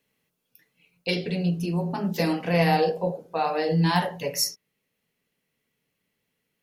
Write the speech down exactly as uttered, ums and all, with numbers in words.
El primitivo panteón real ocupaba el nártex.